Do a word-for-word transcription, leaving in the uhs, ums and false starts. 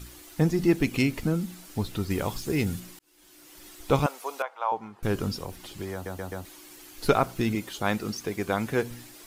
Wenn sie dir begegnen, musst du sie auch sehen. Doch an Wunder glauben fällt uns oft schwer. Zu abwegig scheint uns der Gedanke,